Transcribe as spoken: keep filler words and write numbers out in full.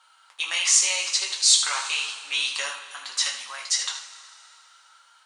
Emaciated, scraggy, meagre and attenuated.